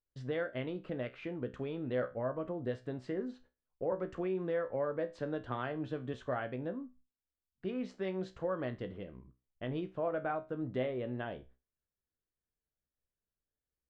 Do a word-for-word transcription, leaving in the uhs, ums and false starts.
Is there any connection between their orbital distances, or between their orbits and the times of describing them? These things tormented him, and he thought about them day and night.